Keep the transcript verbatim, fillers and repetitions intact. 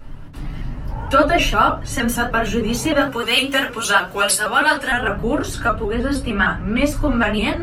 Tot això sense perjudici de poder interposar qualsevol altre recurs que pogués estimar més convenient